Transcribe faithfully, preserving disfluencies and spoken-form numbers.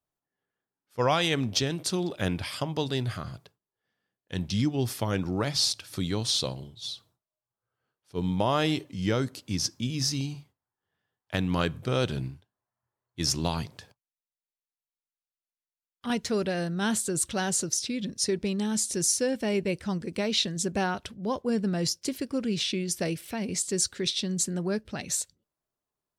For I am gentle and humble in heart, and you will find rest for your souls. For my yoke is easy, and my burden is light. I taught a master's class of students who had been asked to survey their congregations about what were the most difficult issues they faced as Christians in the workplace.